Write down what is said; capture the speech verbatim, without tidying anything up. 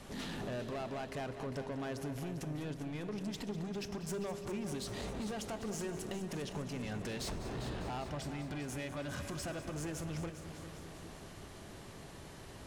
A BlaBlaCar conta com mais de vinte milhões de membros distribuídos por dezanove países e já está presente em três continentes. A aposta da empresa é agora reforçar a presença nos mercados.